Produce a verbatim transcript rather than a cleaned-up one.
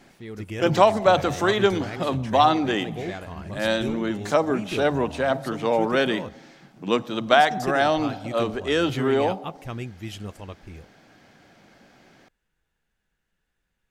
Been talking about the freedom of bondage, and we've covered several chapters already. We looked at the background of Israel. Upcoming Vision-a-thon appeal.